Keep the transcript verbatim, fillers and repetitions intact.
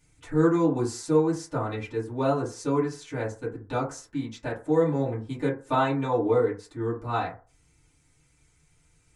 Turtle was so astonished as well as so distressed at the duck's speech that for a moment he could find no words to reply.